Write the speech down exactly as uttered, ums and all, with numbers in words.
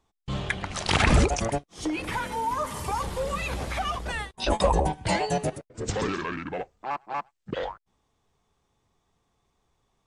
She had more fuckboy? Help me!